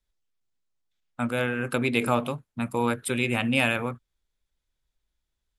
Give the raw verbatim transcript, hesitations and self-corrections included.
अगर कभी देखा हो तो, मेरे को एक्चुअली ध्यान नहीं आ रहा है वो।